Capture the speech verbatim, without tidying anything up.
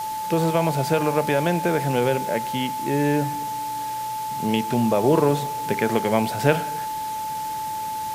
Entonces vamos a hacerlo rápidamente. Déjenme ver aquí eh, mi tumbaburros de qué es lo que vamos a hacer.